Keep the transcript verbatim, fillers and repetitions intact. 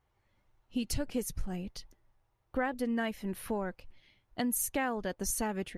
He took his plate, grabbed a knife and fork, and scowled at the savagery